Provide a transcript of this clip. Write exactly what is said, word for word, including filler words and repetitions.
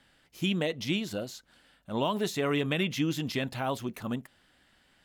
He met Jesus, and along this area many Jews and Gentiles would come in.